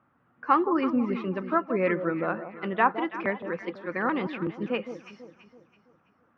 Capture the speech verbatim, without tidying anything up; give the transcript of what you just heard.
Congolese musicians appropriated rumba and adapted its characteristics for their own instruments and tastes.